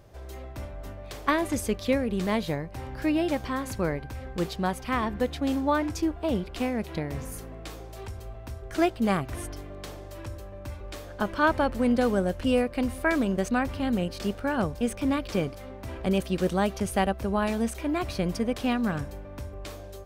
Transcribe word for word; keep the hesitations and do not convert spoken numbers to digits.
As a security measure, create a password, which must have between one to eight characters. Click Next. A pop-up window will appear confirming the SmartCam H D Pro is connected, and if you would like to set up the wireless connection to the camera.